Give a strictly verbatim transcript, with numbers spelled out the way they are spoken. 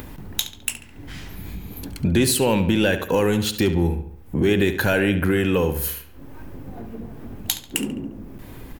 Dis one be like orange table wey dey carry grey love.